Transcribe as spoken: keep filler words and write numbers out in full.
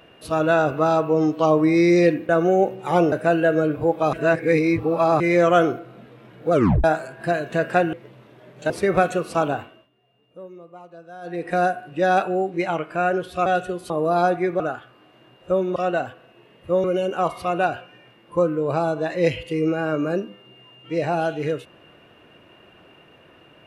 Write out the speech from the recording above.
صلاة باب طويل عن تكلم الفقهاء به كثيرا وتكلم صفة الصلاة، ثم بعد ذلك جاءوا بأركان الصلاة الواجب له، ثم صلاة ثم الصلاة، كل هذا اهتماما بهذه الصلاة.